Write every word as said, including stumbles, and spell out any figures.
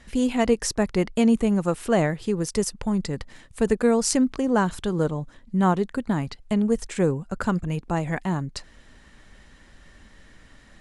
If he had expected anything of a flare, he was disappointed, for the girl simply laughed a little, nodded good night, and withdrew, accompanied by her aunt.